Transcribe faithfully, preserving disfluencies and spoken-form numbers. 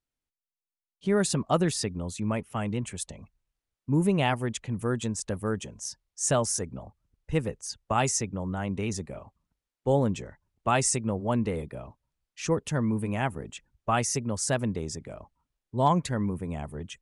Here are some other signals you might find interesting. Moving average convergence divergence, sell signal, pivots, buy signal nine days ago. Bollinger, buy signal one day ago. Short-term moving average, buy signal seven days ago. Long-term moving average,